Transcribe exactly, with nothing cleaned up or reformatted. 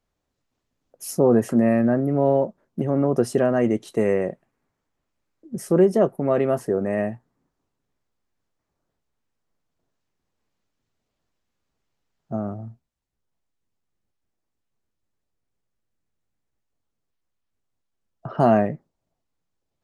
そうですね。何にも日本のこと知らないで来て、それじゃあ困りますよね。うん、はい。